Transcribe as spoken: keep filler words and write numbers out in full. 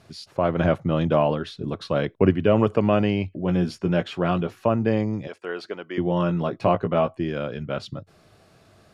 It's five and a half million dollars. It looks like. What have you done with the money? When is the next round of funding? If there is going to be one, like talk about the uh, investment.